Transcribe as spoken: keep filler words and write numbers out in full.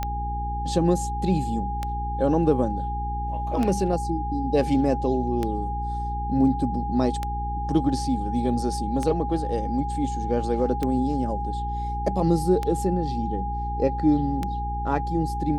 Chama-se Trivium. É o nome da banda. Okay. É uma cena assim de heavy metal uh, muito mais progressiva, digamos assim. Mas é uma coisa, é muito fixe. Os gajos agora estão aí em altas. Epá, mas a, a cena gira é que hum, há aqui um stream